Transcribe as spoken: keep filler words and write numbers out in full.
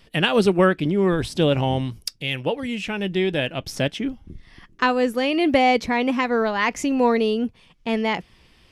And I was at work and you were still at home. And what were you trying to do that upset you? I was laying in bed trying to have a relaxing morning, and that